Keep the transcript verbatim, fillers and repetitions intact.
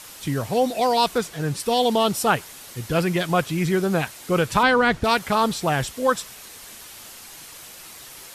to your home or office and install them on site. It doesn't get much easier than that. Go to TireRack.com slash sports